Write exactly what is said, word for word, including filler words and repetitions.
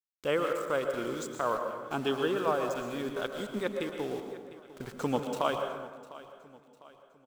They were afraid to lose power, and they realized and knew that you can get people to become uptight